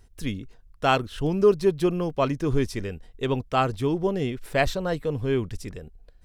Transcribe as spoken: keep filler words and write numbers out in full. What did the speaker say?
অভিনেত্রী তাঁর সৌন্দর্যের জন্যও পালিত হয়েছিলেন এবং তাঁর যৌবনে ফ্যাশন আইকন হয়ে উঠেছিলেন।